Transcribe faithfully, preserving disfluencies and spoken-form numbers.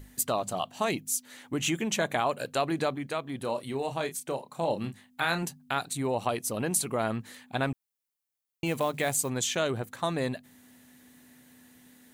Startup Heights, which you can check out at w w w dot your heights dot com and at Your Heights on Instagram. And I'm many of our guests on this show have come in